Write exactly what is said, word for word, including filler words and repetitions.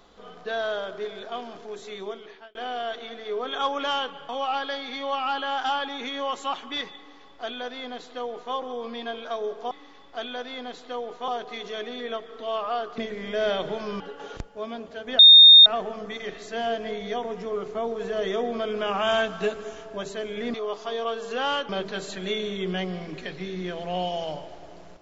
بالأنفس والحلائل والأولاد، وعليه وعلى آله وصحبه الذين استوفروا من الأوقات الذين استوفات جليل الطاعات اللهم، ومن تبعهم بإحسان يرجو الفوز يوم المعاد، وسلم وخير الزاد تسليما كثيرا.